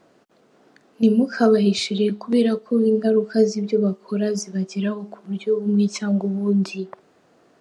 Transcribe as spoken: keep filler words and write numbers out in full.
Ntimukabahishire kubera ko ingaruka z'ibyo bakora zibageraho ku buryo bumwe cyangwa ubundi.